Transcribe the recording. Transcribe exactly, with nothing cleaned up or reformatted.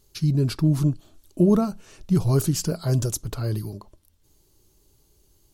verschiedenen Stufen oder die häufigste Einsatzbeteiligung.